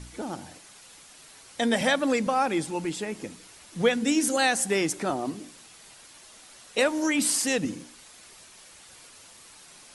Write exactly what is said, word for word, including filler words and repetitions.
God. And the heavenly bodies will be shaken. When these last days come, every city